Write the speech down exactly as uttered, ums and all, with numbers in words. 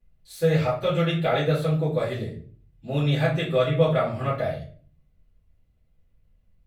ସେ ହାତଯୋଡ଼ି କାଳିଦାସଙ୍କୁ କହିଲେ, ମୁଁ ନିହାତି ଗରିବ ବ୍ରାହ୍ମଣଟାଏ ।